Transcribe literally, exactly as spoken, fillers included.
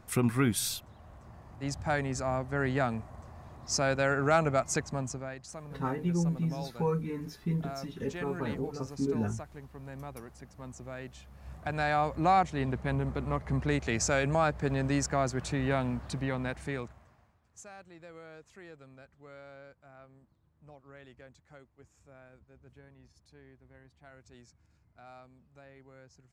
from Roos. These ponies are very young, so they're around about six months of age. Some of them older, some of them older. Vorgehens findet sich uh, etwa bei Olaf Müller. Suckling from their mother at six months of age, and they are largely independent, but not completely. So, in my opinion, these guys were too young to be on that field. Sadly, there were three of them that were um, not really going to cope with uh, the, the journeys to the various charities. Um, they were sort of